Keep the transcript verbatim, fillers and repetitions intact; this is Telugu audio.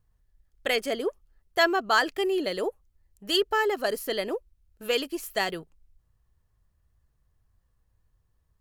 ప్రజలు తమ బాల్కనీలలో దీపాల వరుసలను వెలిగిస్తారు.